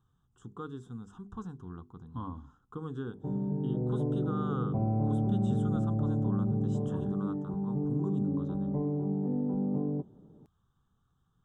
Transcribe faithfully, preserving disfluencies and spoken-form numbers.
주가 지수는 삼 퍼센트 올랐거든요. 어. 그러면 이제 이 코스피가 코스피 지수는 삼 퍼센트 올랐는데 시총이 늘어났다는 건 공급이 는 거잖아요.